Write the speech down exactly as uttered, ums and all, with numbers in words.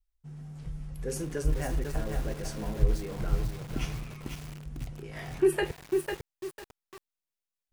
Doesn't doesn't Patrick look like a small rosy old dog? Yeah. Who's that? Who's that?